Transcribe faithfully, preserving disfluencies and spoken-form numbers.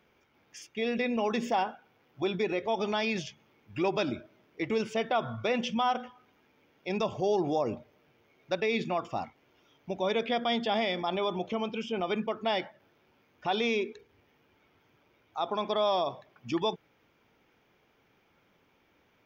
skilled in Odisha will be recognized globally. It will set a benchmark in the whole world. The day is not far. मु कहि रखिया पई चाहे माननीय मुख्यमंत्री श्री नवीन पट्टनायक खाली आपणकर युवक